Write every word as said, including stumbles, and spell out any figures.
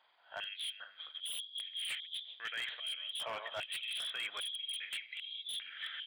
and switch on relay fire, so I can actually see where the new keys